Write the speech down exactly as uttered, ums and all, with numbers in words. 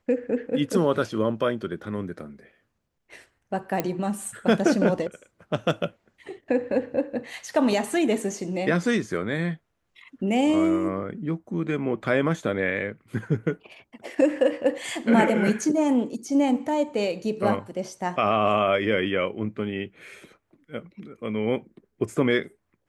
いつも私ワンパイントで頼んでたんで。わかります。私もです。しかも安いですしね。安いですよね。あねえ。ーよくでも耐えましたね。まあでも一年、一年耐えてギブアップうん。でした。ああ、いやいや、本当に、ああの、お勤め